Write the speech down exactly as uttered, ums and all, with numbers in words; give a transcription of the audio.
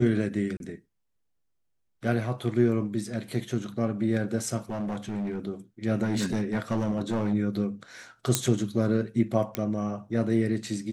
öyle değildi. Yani hatırlıyorum biz erkek çocuklar bir yerde saklambaç oynuyorduk ya da işte Hı. yakalamaca oynuyorduk. Kız çocukları ip atlama ya da yere çizgi